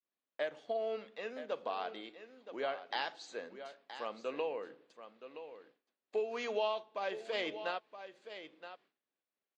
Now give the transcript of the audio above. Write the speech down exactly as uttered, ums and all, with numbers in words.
at home in the body, we are absent from the Lord. For we walk by faith, not by faith, not